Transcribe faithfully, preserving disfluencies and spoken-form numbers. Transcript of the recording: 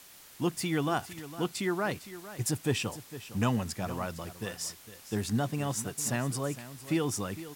Look to your left. Look to your right. It's official. No one's got a ride like this. There's nothing else that sounds like, feels like,